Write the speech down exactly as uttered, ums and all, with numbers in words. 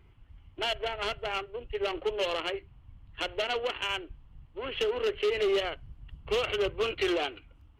maadaama hadda aan Puntland ku noolahay haddana waxaan guusha u rajaynayaa kooxda Puntland